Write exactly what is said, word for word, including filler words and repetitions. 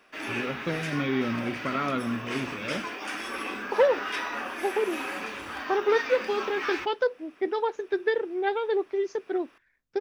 Yo estoy medio no disparada, como se dice, ¿eh? Oh, oh, bueno. Para próximo puedo traerte el pato, que no vas a entender nada de lo que dice, pero